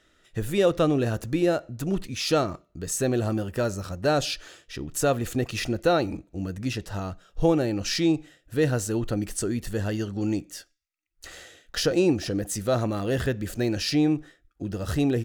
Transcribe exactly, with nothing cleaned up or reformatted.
הביאה אותנו להטביע דמות אישה בסמל המרכז החדש שהוצב לפני כשנתיים ומדגיש את ההון האנושי והזהות המקצועית והארגונית. קשיים שמציבה המערכת בפני נשים ודרכים